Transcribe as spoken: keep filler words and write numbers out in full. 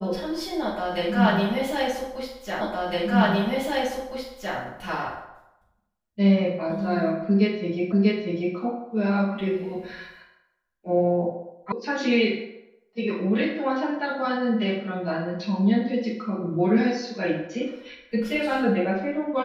참신하다. 내가 아닌 회사에 쏟고 싶지 않다. 내가 아닌 회사에 쏟고 싶지 않다. 네, 맞아요. 음. 그게 되게, 그게 되게 컸고요. 그리고, 네. 어, 사실 되게 오랫동안 산다고 하는데, 그럼 나는 정년퇴직하고 뭘 할 수가 있지? 그때 가서 그쵸. 내가 새로운 걸